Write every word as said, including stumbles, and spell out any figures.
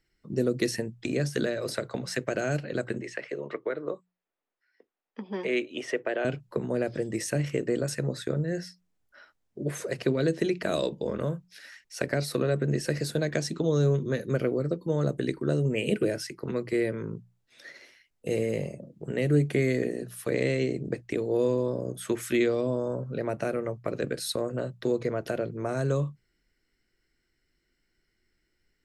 de lo que sentías, de la, o sea, como separar el aprendizaje de un recuerdo uh-huh. eh, y separar como el aprendizaje de las emociones, uf, es que igual es delicado, ¿no? Sacar solo el aprendizaje suena casi como de un, me, me recuerdo como la película de un héroe, así como que eh, un héroe que fue, investigó, sufrió, le mataron a un par de personas, tuvo que matar al malo.